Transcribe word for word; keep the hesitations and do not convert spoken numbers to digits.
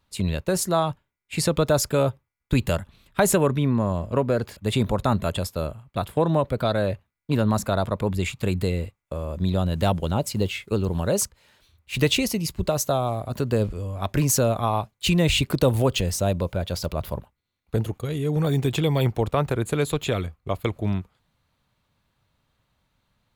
acțiunile Tesla și să plătească Twitter. Hai să vorbim, Robert, de ce e importantă această platformă pe care Elon Musk are aproape optzeci și trei de uh, milioane de abonați, deci îl urmăresc. Și de ce este disputa asta atât de uh, aprinsă a cine și câtă voce să aibă pe această platformă? Pentru că e una dintre cele mai importante rețele sociale, la fel cum